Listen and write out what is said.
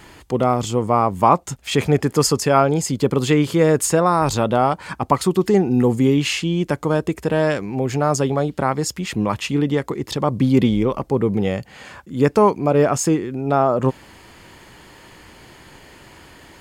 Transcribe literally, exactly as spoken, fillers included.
podářovávat všechny tyto sociální sítě, protože jich je celá řada a pak jsou tu ty novější, takové ty, které možná zajímají právě spíš mladší lidi, jako i třeba BeReal a podobně. Je to, Marie, asi na